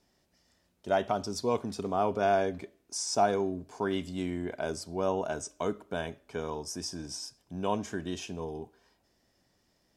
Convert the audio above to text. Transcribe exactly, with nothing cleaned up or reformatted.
G'day punters, welcome to the Mailbag sale preview as well as Oakbank curls. This is non-traditional